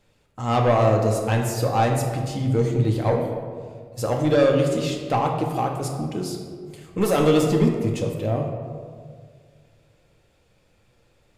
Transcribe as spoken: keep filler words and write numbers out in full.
Aber das eins zu eins P T wöchentlich auch. Ist auch wieder richtig stark gefragt, was gut ist. Und das andere ist die Mitgliedschaft, ja.